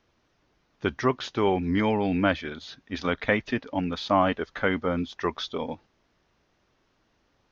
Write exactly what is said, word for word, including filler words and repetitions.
The drugstore mural measures is located on the side of Coburn's drugstore.